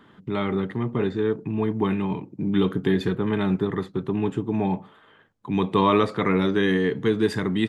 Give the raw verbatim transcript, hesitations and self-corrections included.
La verdad que me parece muy bueno lo que te decía también antes, respeto mucho como, como todas las carreras de, pues, de servicio